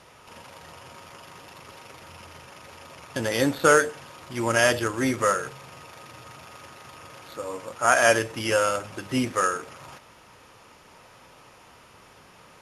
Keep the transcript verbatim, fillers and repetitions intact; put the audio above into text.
In the insert, you want to add your reverb. So I added the uh, the deverb.